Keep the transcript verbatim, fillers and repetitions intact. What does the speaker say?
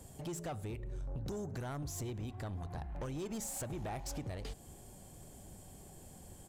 कि इसका वेट दो ग्राम से भी कम होता है और ये भी सभी बैट्स की तरह